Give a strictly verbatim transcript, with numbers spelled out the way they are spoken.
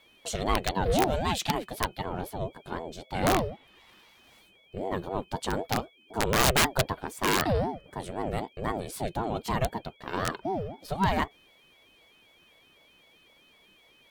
不思議ないけど、自分の意識の低さっていうのを俺すごく感じて、なんかもっとちゃんと、こうマイバッグとかさ、自分で何水筒持ち歩くとか、そこはやっ